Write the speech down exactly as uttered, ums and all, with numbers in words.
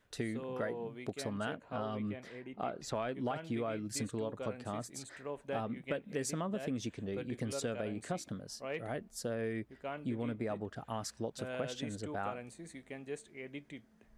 two so great books on that. Um, uh, so I, like you, I listen to a lot of podcasts, um, but there's some other things you can do. You can survey currency, your customers, right? right? So you, you want to be able to ask lots of uh, questions about you can just edit it.